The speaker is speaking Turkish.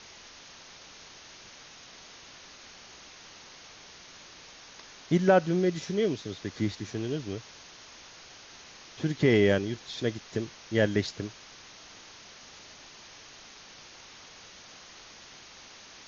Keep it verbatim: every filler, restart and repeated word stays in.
İlla dönmeyi düşünüyor musunuz peki? Hiç düşündünüz mü? Türkiye'ye yani yurt dışına gittim, yerleştim.